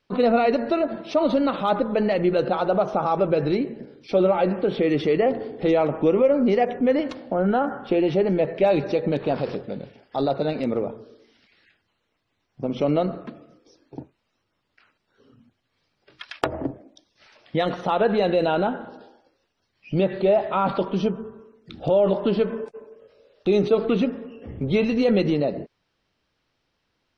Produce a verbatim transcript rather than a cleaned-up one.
Kine aydıptır. Şoň üçin Hatip ben Ebi Balta'da bas sahaba Bedri şolary aydıptır şeýle şeýle heýarlyk görberin. Nire gitmeli? Onunla şeýle şeýle Mekke'ye gidecek, Mekke'ye fethetmeli. Allah Teala'nın emri var. Tam şondan Yang Sara diýen denana Mekke açlyk düşüp, horluk düşüp, kynçylyk düşüp geldi diye Medine'de.